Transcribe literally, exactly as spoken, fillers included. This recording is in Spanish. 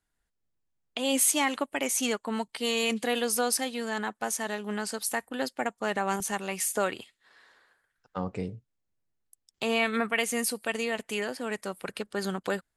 Eh, sí, algo parecido, como que entre los dos ayudan a pasar algunos obstáculos para poder avanzar la historia. Ah, ok. Eh, me parecen súper divertidos, sobre todo porque pues uno puede